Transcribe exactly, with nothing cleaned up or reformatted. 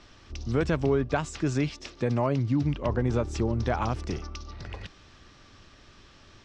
wird er wohl das Gesicht der neuen Jugendorganisation der AfD.